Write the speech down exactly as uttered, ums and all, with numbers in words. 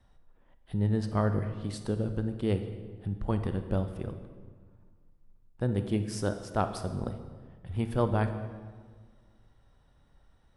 And in his ardor he stood up in the gig and pointed at Belfield. Then the gig stopped suddenly, and he fell back